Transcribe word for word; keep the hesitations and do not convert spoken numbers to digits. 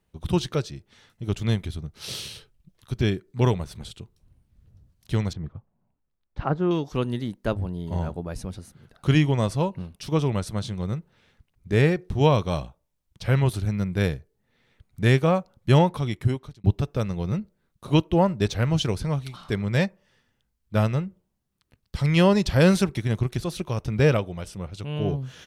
그 토지까지. 그러니까 주나님께서는 그때 뭐라고 말씀하셨죠? 기억나십니까? 자주 그런 일이 있다 보니라고 어. 말씀하셨습니다. 그리고 나서 음. 추가적으로 말씀하신 거는 내 부하가 잘못을 했는데 내가 명확하게 교육하지 못했다는 거는 그것 또한 내 잘못이라고 생각했기 때문에 나는 당연히 자연스럽게 그냥 그렇게 썼을 것 같은데 라고 말씀을 하셨고 음.